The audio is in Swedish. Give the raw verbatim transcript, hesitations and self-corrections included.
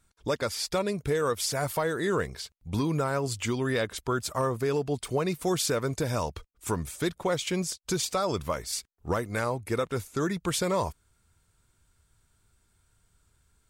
Like a stunning pair of sapphire earrings, Blue Nile's jewelry experts are available twenty-four seven to help. From fit questions to style advice. Right now, get up to thirty percent off